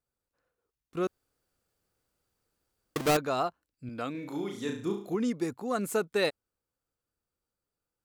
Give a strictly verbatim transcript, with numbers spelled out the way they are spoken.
ನೋಡ್ದಾಗ ನಂಗೂ ಎದ್ದು ಕುಣೀಬೇಕು ಅನ್ಸತ್ತೆ.